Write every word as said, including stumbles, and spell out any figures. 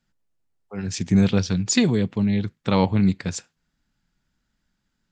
Bueno, sí tienes razón. Sí, voy a poner trabajo en mi casa.